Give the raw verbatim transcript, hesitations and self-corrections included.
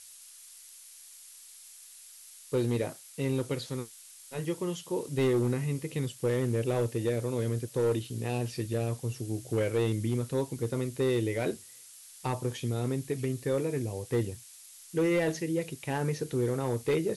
Pues mira, en lo personal yo conozco de una gente que nos puede vender la botella de ron, obviamente todo original, sellado con su Q R en Vima, todo completamente legal, a aproximadamente veinte dólares la botella. Lo ideal sería que cada mesa tuviera una botella,